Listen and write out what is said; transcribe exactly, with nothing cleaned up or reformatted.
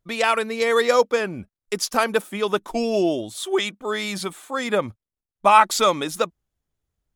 Be out in the airy open. It's time to feel the cool, sweet breeze of freedom. Box'em is the